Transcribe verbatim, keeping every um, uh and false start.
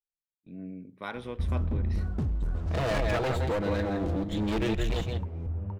em vários outros fatores. É, aquela história, né? O, o dinheiro ele tinha